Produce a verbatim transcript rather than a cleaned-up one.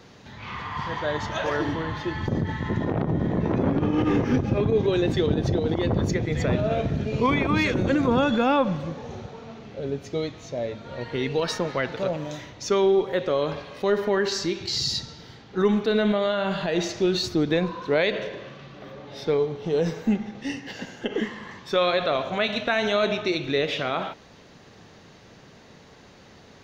Na tayo sa four four six. Oh, go, go. Let's go. Let's go. Let's get, let's get inside. Uy, uy. Ano ba, Gab? Uh, let's go inside. Okay, bukas tong kwarto to. So, ito. four four six. Room to ng mga high school student, right? So, yun. So, ito. Kung makikita nyo, dito iglesia.